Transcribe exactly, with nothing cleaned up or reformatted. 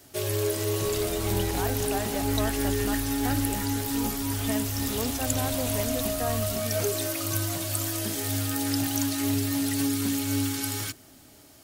Im Greifswald der Forsters Max-Planck-Institut Transfusionsanlage Wendestein Süden.